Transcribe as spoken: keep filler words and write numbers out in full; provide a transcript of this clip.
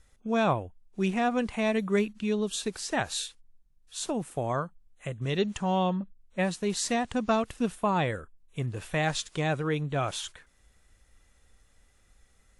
"Well, we haven't had a great deal of success so far," admitted Tom, as they sat about the fire in the fast-gathering dusk.